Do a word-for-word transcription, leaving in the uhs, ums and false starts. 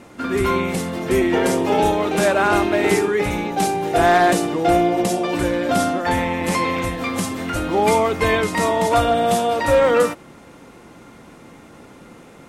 Thee, dear Lord, that I may read that golden strand. Lord, there's no other